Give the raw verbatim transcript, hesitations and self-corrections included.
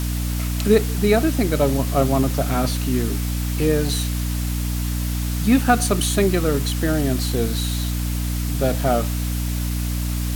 The, the other thing that I, wa I wanted to ask you is, you've had some singular experiences that have